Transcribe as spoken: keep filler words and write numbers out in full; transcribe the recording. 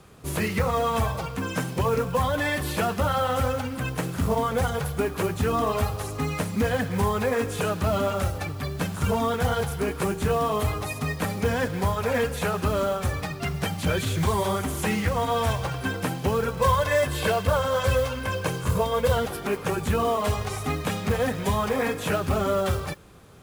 سیاه قربانت شدم، خانت به کجاست؟ مهمانت شدم، خانت به کجاست؟ مهمانت شدم، چشمان سیاه قربانت شدم، خانت به کجاست؟ مهمانت شدم.